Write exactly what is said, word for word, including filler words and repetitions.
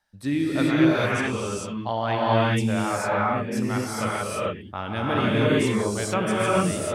Do Americans I need to have some maths study? Uh, now, many of you have done some study.